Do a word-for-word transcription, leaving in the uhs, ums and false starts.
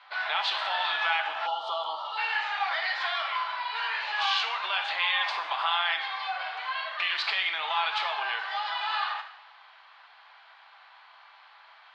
Now she'll fall to the back with both of them. Short left hand from behind. Peters Kagan in a lot of trouble here.